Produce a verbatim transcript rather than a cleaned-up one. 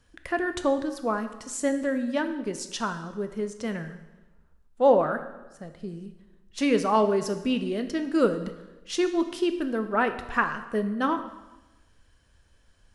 Cutter told his wife to send their youngest child with his dinner. "For," said he, "she is always obedient and good. She will keep in the right path and not